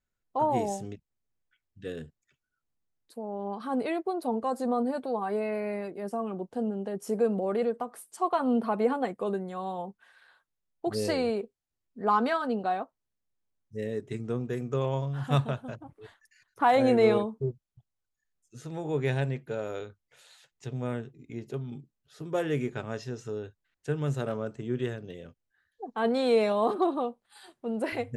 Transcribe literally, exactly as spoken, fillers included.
그게 어, 있습니다. 네. 저 한 일 분 전까지만 해도 아예 예상을 못 했는데 지금 머리를 딱 스쳐간 답이 하나 있거든요. 네. 혹시 라면인가요? 네. 딩동댕동. 아이고, 다행이네요. 그 스무고개 하니까 정말 이게 좀 순발력이 강하셔서 젊은 사람한테 유리하네요. 아니에요. 문제,